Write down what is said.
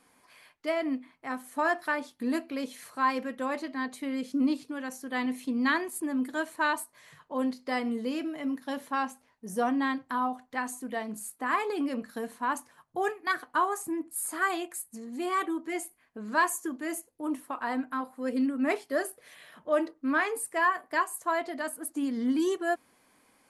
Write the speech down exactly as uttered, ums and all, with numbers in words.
Denn erfolgreich, glücklich, frei bedeutet natürlich nicht nur, dass du deine Finanzen im Griff hast und dein Leben im Griff hast, sondern auch, dass du dein Styling im Griff hast und nach außen zeigst, wer du bist, was du bist und vor allem auch, wohin du möchtest. Und mein Gast heute, das ist die liebe